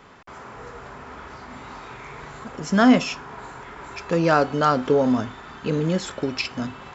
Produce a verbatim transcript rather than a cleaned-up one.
знаешь что я одна дома и мне скучно